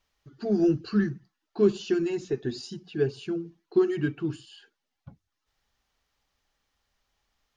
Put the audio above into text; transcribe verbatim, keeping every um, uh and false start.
Nous ne pouvons plus cautionner cette situation connue de tous.